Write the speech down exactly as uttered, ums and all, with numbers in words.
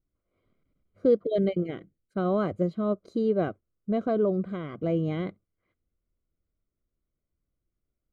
คือตัวหนึ่งอะเขาอะจะชอบขี้แบบไม่ค่อยลงถาดอะไรเงี้ย